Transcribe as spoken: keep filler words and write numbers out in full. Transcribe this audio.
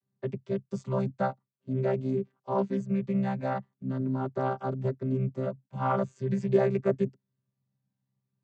Etiquette slow ಇತ್ತ. ಹಿಂಗಾಗಿ office ಮೀಟಿಂಗ್ನ್ಯಾಗ ನನ್ನ ಮಾತ ಅರ್ಧಕ್ಕ ನಿಂತ ಭಾಳ ಸಿಡಿ ಸಿಡಿ ಆಗ್ಲಿಕತ್ತಿತ್ತು.